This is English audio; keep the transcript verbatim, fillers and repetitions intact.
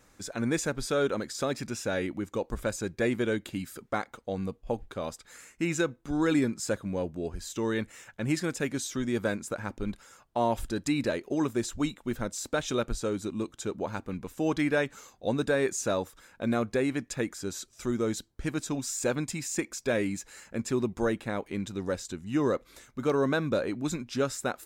And in this episode, I'm excited to say we've got Professor David O'Keefe back on the podcast. He's a brilliant Second World War historian, and he's going to take us through the events that happened after D-Day. All of this week, we've had special episodes that looked at what happened before D-Day, on the day itself, and now David takes us through those pivotal seventy-six days until the breakout into the rest of Europe. We've got to remember, it wasn't just that